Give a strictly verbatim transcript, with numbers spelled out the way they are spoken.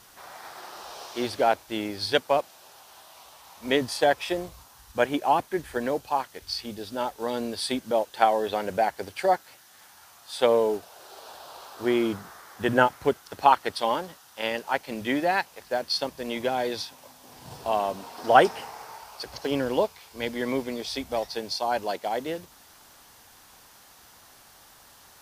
He's got the zip-up midsection, but he opted for no pockets. He does not run the seatbelt towers on the back of the truck, so we did not put the pockets on, and I can do that if that's something you guys um, like. It's a cleaner look. Maybe you're moving your seatbelts inside like I did.